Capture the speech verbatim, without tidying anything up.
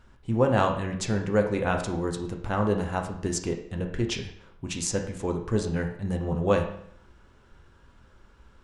He went out and returned directly afterwards with a pound and a half of biscuit and a pitcher, which he set before the prisoner and then went away.